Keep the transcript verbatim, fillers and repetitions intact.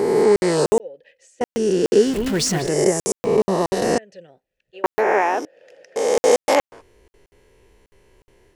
seventy-eight percent of deaths. Sentinel. You